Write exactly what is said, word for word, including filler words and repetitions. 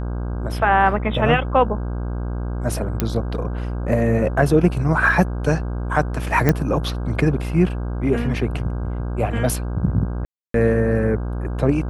مثلا. فما كانش عليه تمام. رقابة. مثلا بالظبط اه. آه، عايز اقول لك ان هو حتى حتى في الحاجات اللي ابسط من كده بكتير بيبقى في مم. مشاكل. يعني مم. مثلا آه، طريقه